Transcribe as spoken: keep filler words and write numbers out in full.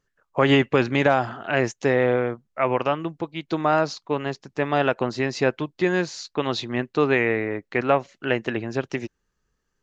Oye, pues mira, este, abordando un poquito más con este tema de la conciencia, ¿tú tienes conocimiento de qué es la, la inteligencia artificial?